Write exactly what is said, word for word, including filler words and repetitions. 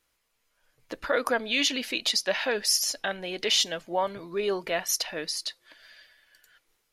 The program usually features the hosts and the addition of one "real" guest host.